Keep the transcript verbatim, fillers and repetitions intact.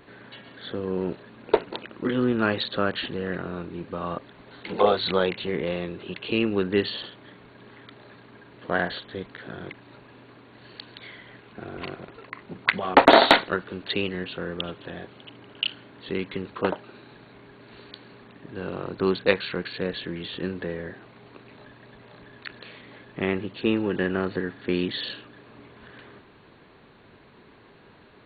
So, really nice touch there on the Buzz Lightyear, and he came with this plastic uh, uh, box or container. Sorry about that. So you can put the those extra accessories in there. And he came with another face